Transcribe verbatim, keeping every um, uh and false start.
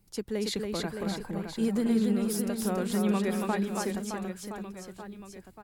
cieplejszych, cieplejszych porach. Jedyny minus to to, że nie mogę chwalić Cię.